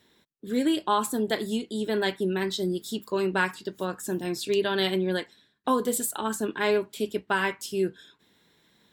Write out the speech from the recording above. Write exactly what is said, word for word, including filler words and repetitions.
really awesome that you even, like you mentioned, you keep going back to the book, sometimes read on it, and you're like, oh, this is awesome. I'll take it back to